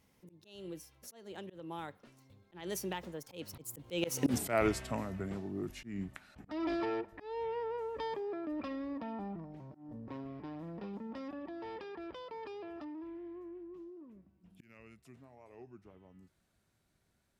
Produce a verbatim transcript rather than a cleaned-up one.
The gain was slightly under the mark. And I listen back to those tapes, it's the biggest and fattest tone I've been able to achieve. You know, there's not a lot of overdrive on this.